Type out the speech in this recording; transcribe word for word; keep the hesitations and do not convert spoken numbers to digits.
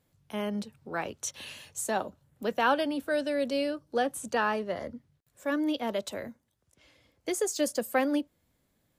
and right. So, without any further ado, let's dive in. From the editor. This is just a friendly